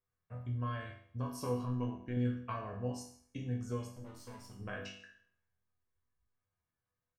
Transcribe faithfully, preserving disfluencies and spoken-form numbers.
in my not so humble opinion, our most inexhaustible source of magic.